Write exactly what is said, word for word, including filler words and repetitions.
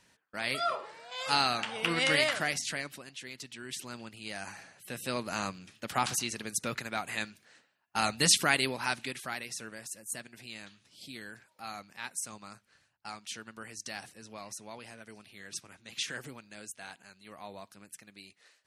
right? Um, yeah. Remembering Christ's triumphal entry into Jerusalem when he uh, fulfilled um, the prophecies that have been spoken about him. Um, this Friday, we'll have Good Friday service at seven p.m. here um, at Soma um, to remember his death as well. So while we have everyone here, I just want to make sure everyone knows that. And you are all welcome. It's going to be